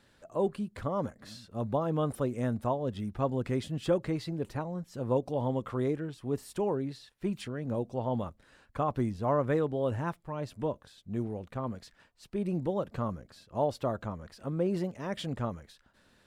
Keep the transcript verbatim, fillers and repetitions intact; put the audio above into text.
Okie Comics, a bi-monthly anthology publication showcasing the talents of Oklahoma creators with stories featuring Oklahoma. Copies are available at Half Price Books, New World Comics, Speeding Bullet Comics, All-Star Comics, Amazing Action Comics,